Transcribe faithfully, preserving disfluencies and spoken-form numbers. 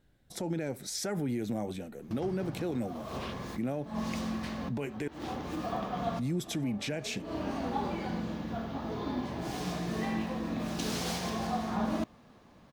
told me that for several years when I was younger. No, never killed no one, you know? But they're used to rejection.